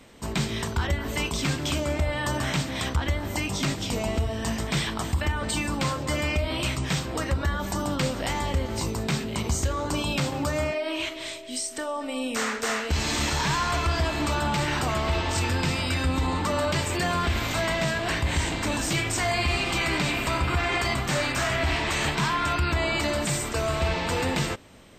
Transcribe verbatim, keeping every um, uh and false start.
I didn't think you'd care, I didn't think you'd care. I found you one day with a mouthful of attitude, and you stole me away, you stole me away. I left my heart to you, but it's not fair, 'cause you're taking me for granted, baby. I made a start with